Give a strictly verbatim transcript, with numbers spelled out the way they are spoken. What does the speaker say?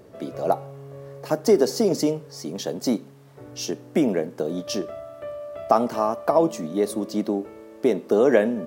彼得了，他借着信心行神迹，使病人得医治。当他高举耶稣基督，便得人